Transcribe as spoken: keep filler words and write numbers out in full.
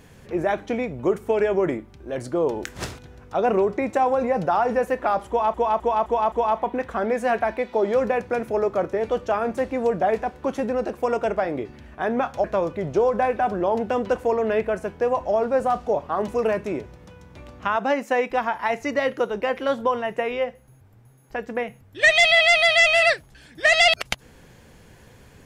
is actually good for your body. Let's go. अगर रोटी चावल या दाल जैसे कार्ब्स को आपको आपको आपको आपको आप अपने खाने से हटा के कोई और डाइट प्लान फॉलो करते हैं तो चांस है कि वो डाइट आप कुछ ही दिनों तक फॉलो कर पाएंगे। एंड मैं कहता हूं कि जो डाइट आप लॉन्ग टर्म तक फॉलो नहीं कर सकते वो ऑलवेज आपको हार्मफुल रहती है। हाँ भाई सही कहा, ऐसी डाइट को तो गेट लॉस बोलना चाहिए सच में।